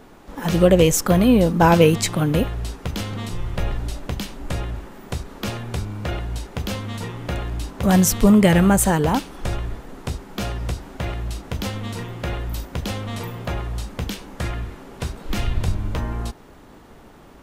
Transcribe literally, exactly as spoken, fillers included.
అది కూడా వేసుకొని బాగా వేయించుకోండి. One spoon garam masala,